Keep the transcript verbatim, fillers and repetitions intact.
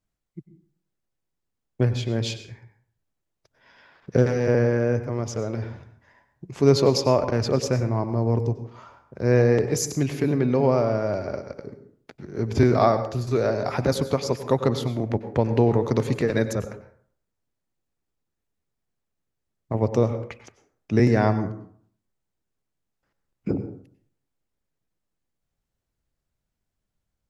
ماشي ماشي. آه، طب مثلا المفروض ده سؤال صع... آه، سؤال سهل نوعا ما برضه. آه، اسم الفيلم اللي هو بت... ع- بت... أحداثه بتحصل في كوكب اسمه ب- بندورا وكده، فيه كائنات زرقاء. افاتار. ليه يا عم؟